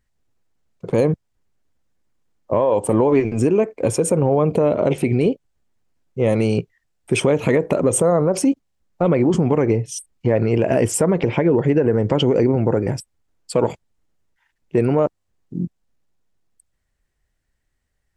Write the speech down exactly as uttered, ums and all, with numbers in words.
فاهم؟ اه، فاللي هو بينزل لك اساسا هو انت ألف جنيه يعني، في شويه حاجات. بس انا عن نفسي انا ما اجيبوش من بره جاهز يعني. لا، السمك الحاجه الوحيده اللي ما ينفعش اجيبه من بره جاهز صراحه، لان هما